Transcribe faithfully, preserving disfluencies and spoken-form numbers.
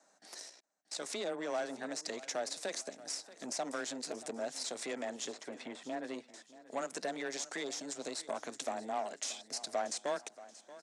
Sophia, realizing her mistake, tries to fix things. In some versions of the myth, Sophia manages to infuse humanity, one of the Demiurge's creations, with a spark of divine knowledge. This divine spark